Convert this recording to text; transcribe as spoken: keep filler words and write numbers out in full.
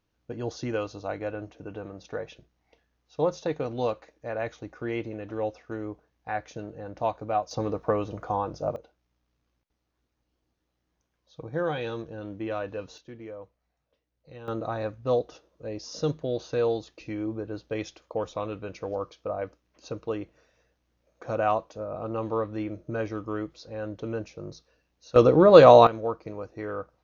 but you'll see those as I get into the demonstration. So let's take a look at actually creating a drill through action and talk about some of the pros and cons of it. So here I am in B I Dev Studio, and I have built a simple sales cube. It is based, of course, on AdventureWorks, but I've simply cut out uh, a number of the measure groups and dimensions, so that really all I'm working with here